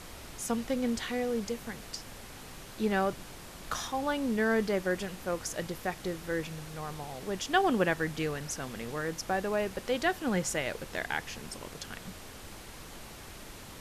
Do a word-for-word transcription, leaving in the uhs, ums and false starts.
something entirely different. You know, calling neurodivergent folks a defective version of normal, which no one would ever do in so many words, by the way, but they definitely say it with their actions all the time.